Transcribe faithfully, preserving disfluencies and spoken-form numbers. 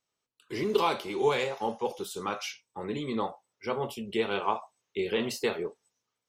Jindrak et O'Haire remportent ce match en éliminant Juventud Guerrera et Rey Mysterio.